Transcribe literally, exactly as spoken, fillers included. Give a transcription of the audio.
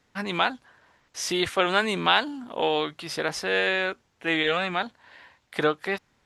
Animal. Si fuera un animal o quisiera ser revivir un animal, creo que